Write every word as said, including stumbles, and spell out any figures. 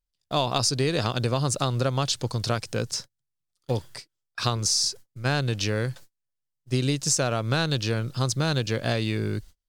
Ja, alltså det, är det. det var hans andra match på kontraktet och hans manager, det är lite så här, managern, hans manager är ju